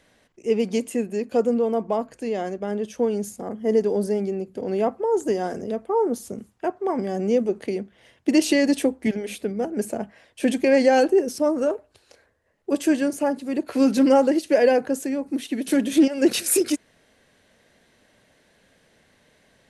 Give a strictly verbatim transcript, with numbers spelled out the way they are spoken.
eve getirdi. Kadın da ona baktı yani. Bence çoğu insan hele de o zenginlikte onu yapmazdı yani. Yapar mısın? Yapmam yani. Niye bakayım? Bir de şeye de çok gülmüştüm ben. Mesela çocuk eve geldi ya, sonra o çocuğun sanki böyle kıvılcımlarla hiçbir alakası yokmuş gibi çocuğun yanına kimse